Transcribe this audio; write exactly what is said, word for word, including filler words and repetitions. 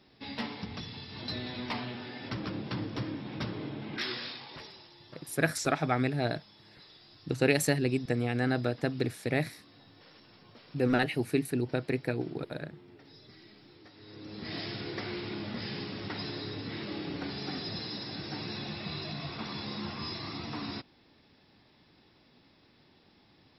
الفراخ الصراحة بعملها بطريقة سهلة جدا، يعني أنا بتبل الفراخ بملح وفلفل وبابريكا و...